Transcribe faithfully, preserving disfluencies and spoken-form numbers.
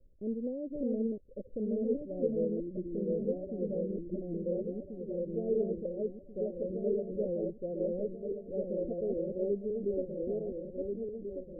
Undeniable amount of tremendous rivalry between the well-developed commander Guardians of Outstretch and Knight of Rose, was a couple of virgin warriors.